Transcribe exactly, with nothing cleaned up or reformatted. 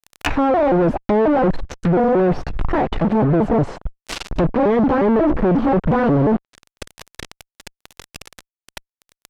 Color was almost the worst part of the business, but where Diamond could help Diamond,